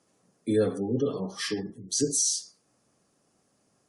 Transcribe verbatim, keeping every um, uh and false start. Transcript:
Er wurde auch schon im Sitz